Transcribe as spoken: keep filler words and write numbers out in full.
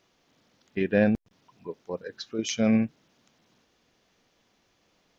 hidden, go for expression,